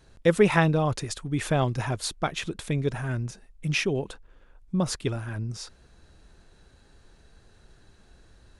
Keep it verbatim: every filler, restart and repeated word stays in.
Every hand artist will be found to have spatulate-fingered hands, in short, muscular hands.